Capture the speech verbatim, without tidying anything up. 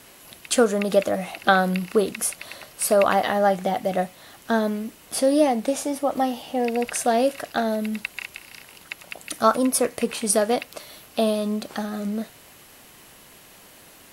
children to get their um, wigs. So I, I like that better. Um, so yeah, this is what my hair looks like. Um, I'll insert pictures of it. And um,